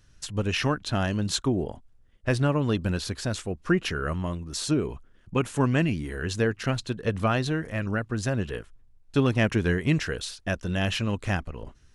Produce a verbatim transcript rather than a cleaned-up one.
but a short time in school, has not only been a successful preacher among the Sioux, but for many years their trusted advisor and representative to look after their interests at the national capital.